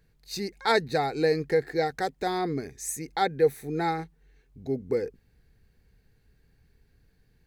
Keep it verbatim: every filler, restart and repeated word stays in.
Tsi adza le ŋkekea katã me si aɖe fu na gogbe.